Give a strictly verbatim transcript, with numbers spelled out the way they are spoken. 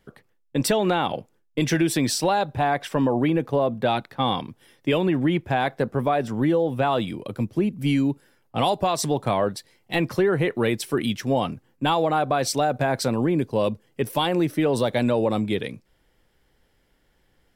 Until now, introducing slab packs from arena club dot com, the only repack that provides real value, a complete view on all possible cards, and clear hit rates for each one. Now when I buy slab packs on Arena Club, it finally feels like I know what I'm getting.